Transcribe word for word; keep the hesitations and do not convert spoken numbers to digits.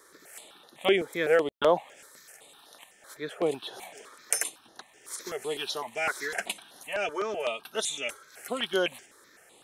Oh, yeah, there we go. I guess go ahead and I'm going to bring this on back here. Yeah, we'll, uh, this is a pretty good